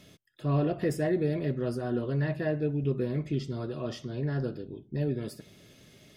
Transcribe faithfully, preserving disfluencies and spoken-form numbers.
تا حالا پسری بهم ابراز علاقه نکرده بود و بهم پیشنهاد آشنایی نداده بود. نمیدونستم